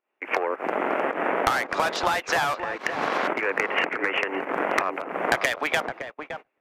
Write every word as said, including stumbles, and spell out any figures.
Four. Alright, clutch lights out. You gotta get this information. Um, okay, we got, okay, we got.